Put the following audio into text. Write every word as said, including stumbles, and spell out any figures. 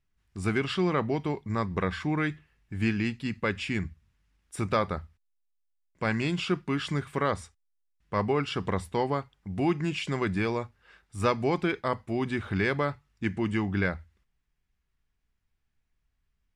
завершил работу над брошюрой «Великий почин». Цитата. «Поменьше пышных фраз, побольше простого, будничного дела, заботы о пуде хлеба и пуде угля».